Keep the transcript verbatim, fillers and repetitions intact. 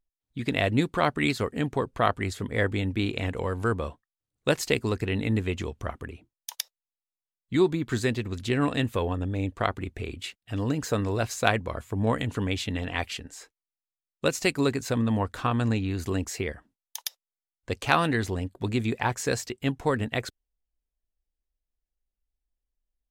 You can add new properties or import properties from Airbnb and or Vrbo. Let's take a look at an individual property. You will be presented with general info on the main property page and links on the left sidebar for more information and actions. Let's take a look at some of the more commonly used links here. The Calendars link will give you access to import and export